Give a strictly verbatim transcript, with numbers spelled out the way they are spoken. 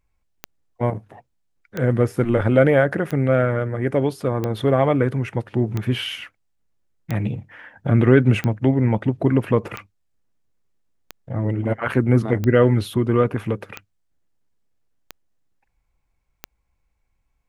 اه. آه، بس اللي خلاني اكرف ان لما جيت ابص على سوق العمل لقيته مش مطلوب، مفيش يعني. اندرويد مش مطلوب، المطلوب كله فلاتر، او اللي اخد نسبة كبيرة قوي من السوق دلوقتي فلاتر.